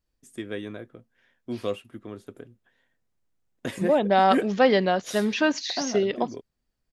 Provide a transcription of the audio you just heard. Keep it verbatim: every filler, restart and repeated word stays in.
C'était Vaiana, quoi. Ou enfin, je sais plus comment elle s'appelle. Moana ou Vaiana, c'est la même chose. Ah, C'est mais en- bon.